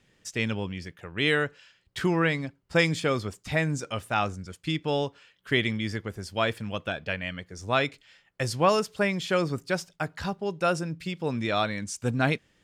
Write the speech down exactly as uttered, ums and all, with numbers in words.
sustainable music career, touring, playing shows with tens of thousands of people, creating music with his wife and what that dynamic is like, as well as playing shows with just a couple dozen people in the audience the night